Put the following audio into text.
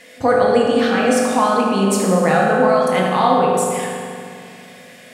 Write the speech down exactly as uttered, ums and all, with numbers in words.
Import only the highest quality beads from around the world and always